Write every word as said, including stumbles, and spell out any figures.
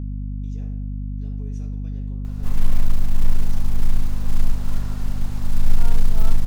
Y ya, la puedes acompañar con una